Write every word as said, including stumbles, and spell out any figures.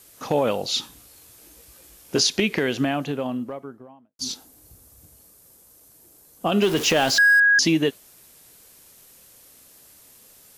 Coils. The speaker is mounted on rubber grommets. Under the chassis, see that